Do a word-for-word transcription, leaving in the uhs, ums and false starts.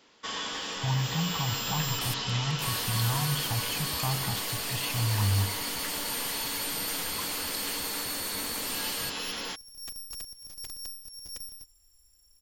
On est donc constant de considérer que ces normes sont supraconstitutionnelles.